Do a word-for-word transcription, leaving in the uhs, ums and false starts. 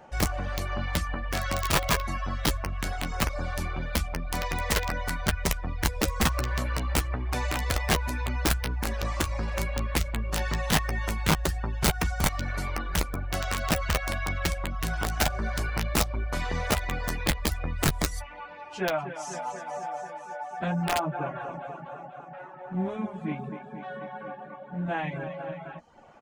Just another movie night.